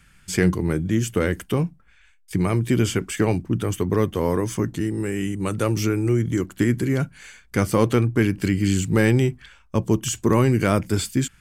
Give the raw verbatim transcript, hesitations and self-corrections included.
Σιανκομεντή, στο έκτο. Θυμάμαι τη ρεσεψιόν που ήταν στον πρώτο όροφο και η Μαντάμ Ζενού, η ιδιοκτήτρια, καθόταν περιτριγισμένη από τις πρώην γάτες της